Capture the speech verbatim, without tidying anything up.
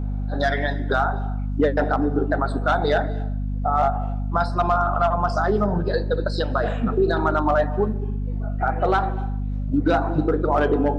penyaringan juga ya, yang kami berikan masukan ya. Uh, mas nama nama Mas Ahy memang memiliki elektabilitas yang baik, tapi nama-nama lain pun uh, telah juga diberikan oleh Demokrat.